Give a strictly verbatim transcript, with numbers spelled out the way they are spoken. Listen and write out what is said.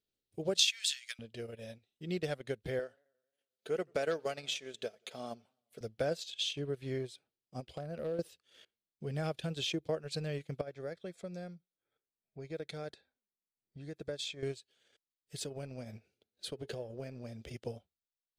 But what shoes are you going to do it in? You need to have a good pair. Go to better running shoes dot com for the best shoe reviews on planet Earth. We now have tons of shoe partners in there. You can buy directly from them. We get a cut. You get the best shoes. It's a win-win. It's what we call a win-win, people.